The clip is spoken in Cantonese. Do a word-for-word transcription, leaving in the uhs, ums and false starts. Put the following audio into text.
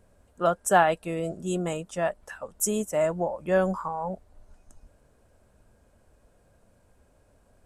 綠債券意味著投資者和央行